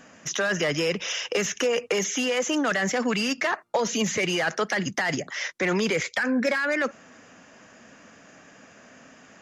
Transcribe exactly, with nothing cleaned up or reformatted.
ministras de ayer es que es, si es ignorancia jurídica o sinceridad totalitaria. Pero mire, es tan grave lo que